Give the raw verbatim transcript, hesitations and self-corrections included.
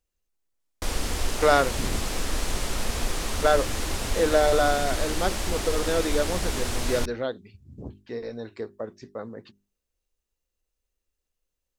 Claro, claro. El, la- la- el máximo torneo, digamos, es el Mundial de Rugby, que, en el que participan equipos.